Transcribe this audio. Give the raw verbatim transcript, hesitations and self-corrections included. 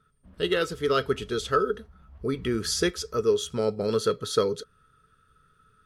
Hey guys, if you like what you just heard, we do six of those small bonus episodes